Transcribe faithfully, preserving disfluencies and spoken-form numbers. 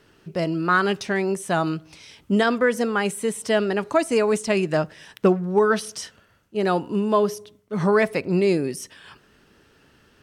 Been monitoring some numbers in my system. And of course, they always tell you the the worst, you know, most horrific news.